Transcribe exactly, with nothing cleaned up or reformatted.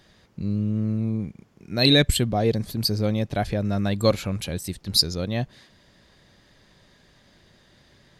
Mm, najlepszy Bayern w tym sezonie trafia na najgorszą Chelsea w tym sezonie.